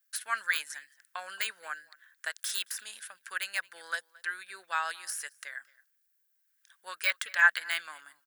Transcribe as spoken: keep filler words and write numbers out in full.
Just one reason, only one, that keeps me from putting a bullet through you while you sit there. We'll get to that in a moment.